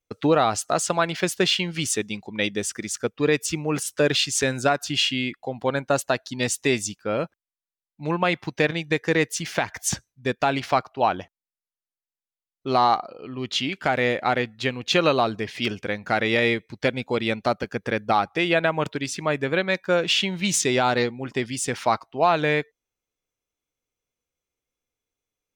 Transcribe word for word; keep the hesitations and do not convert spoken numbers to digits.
Tura asta se manifestă și în vise, din cum ne-ai descris, că tu reții mult stări și senzații și componenta asta kinestezică mult mai puternic decât reții facts, detalii factuale. La Luci, care are genul celălalt de filtre, în care ea e puternic orientată către date, ea ne-a mărturisit mai devreme că și în vise ea are multe vise factuale.